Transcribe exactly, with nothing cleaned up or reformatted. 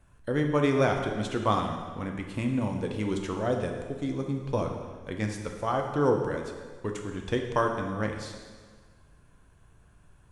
Everybody laughed at Mister Bonner when it became known that he was to ride that pokey-looking plug against the five thoroughbreds which were to take part in the race.